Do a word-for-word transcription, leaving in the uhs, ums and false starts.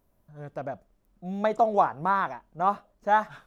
แต่แบบไม่ต้องหวานมากอ่ะเนาะใช่